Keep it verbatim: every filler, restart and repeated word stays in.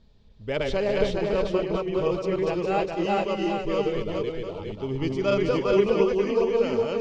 ব্যবসায় খরচের টাকা এই তো ভেবেছিলাম